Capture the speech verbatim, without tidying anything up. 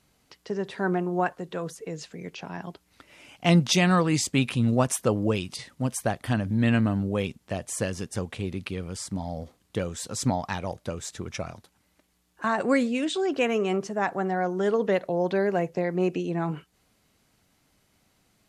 to determine what the dose is for your child. And generally speaking, what's the weight? What's that kind of minimum weight that says it's okay to give a small dose, a small adult dose to a child? Uh, we're usually getting into that when they're a little bit older, like they're maybe, you know,